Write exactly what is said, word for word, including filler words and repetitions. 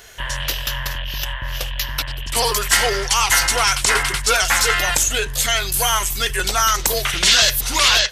Toe to toe, I strike with the best. If I spit ten rhymes, nigga, nine gon' connect.